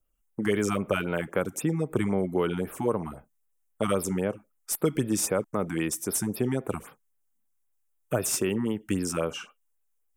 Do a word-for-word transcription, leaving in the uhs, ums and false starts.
Горизонтальная картина прямоугольной формы. Размер сто пятьдесят на двести сантиметров. Осенний пейзаж.